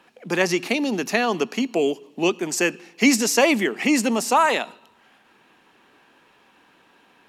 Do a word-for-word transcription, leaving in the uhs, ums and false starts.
But as he came into town, the people looked and said, he's the Savior. He's the Messiah.